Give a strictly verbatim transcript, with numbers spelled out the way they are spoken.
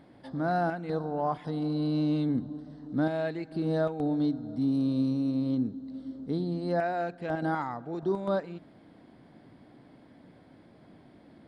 الرحمن الرحيم مالك يوم الدين إياك نعبد وإياك